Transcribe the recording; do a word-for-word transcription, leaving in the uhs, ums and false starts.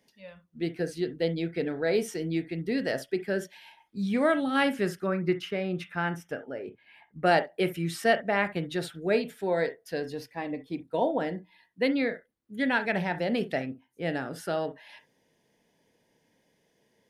Yeah. Because you, then you can erase and you can do this, because your life is going to change constantly. But if you sit back and just wait for it to just kind of keep going, then you're you're not going to have anything, you know. So